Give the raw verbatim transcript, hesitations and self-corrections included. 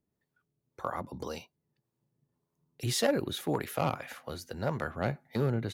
Probably. He said it was forty-five was the number, right? He wanted us